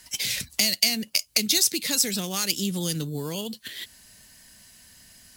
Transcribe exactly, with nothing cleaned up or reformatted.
And and and just because there's a lot of evil in the world,